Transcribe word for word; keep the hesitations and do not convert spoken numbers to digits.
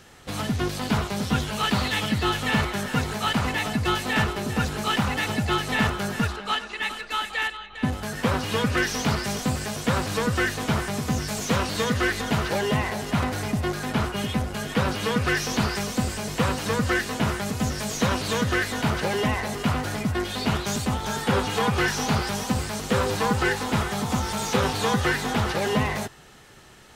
That's the